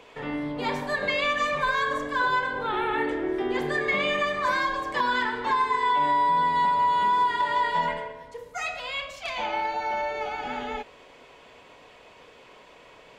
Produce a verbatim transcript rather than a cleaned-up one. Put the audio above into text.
Yes, the man I love is gonna learn. Yes, the man I love is gonna learn to freaking change.